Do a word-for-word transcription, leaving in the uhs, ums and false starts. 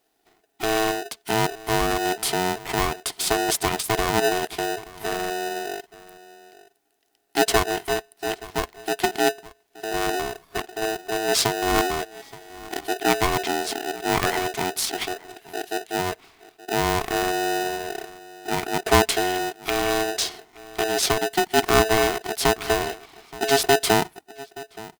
Uh, I, I need to correct some mistakes that I'm making. Uh, you told me that, that, that you can eat more when, when you sit down. Your boundaries are very good, so your, your, your protein, and, and you said you can eat over, it's okay. You just need to